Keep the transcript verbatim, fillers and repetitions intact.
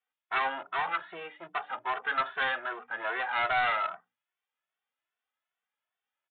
Aún, aún así, sin pasaporte, no sé, me gustaría viajar a,